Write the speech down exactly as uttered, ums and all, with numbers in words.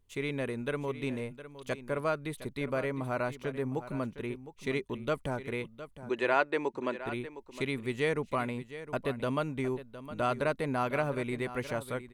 ਸ਼੍ਰੀ ਨਰਿੰਦਰ ਮੋਦੀ ਨੇ ਚੱਕਰਵਾਤ ਦੀ ਸਥਿਤੀ ਬਾਰੇ ਮਹਾਰਾਸ਼ਟਰ ਦੇ ਮੁੱਖ ਮੰਤਰੀ ਸ਼੍ਰੀ ਊਧਵ ਠਾਕਰੇ, ਗੁਜਰਾਤ ਦੇ ਮੁੱਖ ਮੰਤਰੀ ਸ਼੍ਰੀ ਵਿਜੈ ਰੂਪਾਣੀ ਅਤੇ ਦਮਨ ਦਿਊ, ਦਾਦਰਾ ਤੇ ਨਾਗਰ ਹਵੇਲੀ ਦੇ ਪ੍ਰਸ਼ਾਸਕ